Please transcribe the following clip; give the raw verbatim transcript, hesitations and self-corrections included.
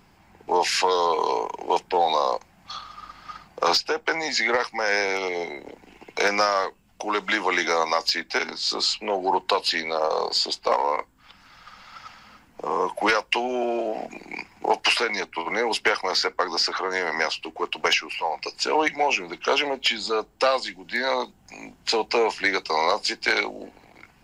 в, в пълна степен. Изиграхме една колеблива лига на нациите с много ротации на състава, която в последния турнир успяхме все пак да съхраним мястото, което беше основната цел, и можем да кажем, че за тази година целта в Лигата на нациите